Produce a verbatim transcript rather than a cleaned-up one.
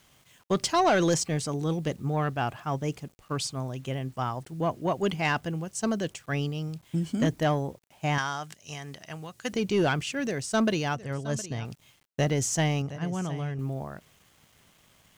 Well, tell our listeners a little bit more about how they could personally get involved. What what would happen? What's some of the training mm-hmm. that they'll have, and, and what could they do? I'm sure there's somebody out there's there somebody listening out. that is saying, that I want to learn more.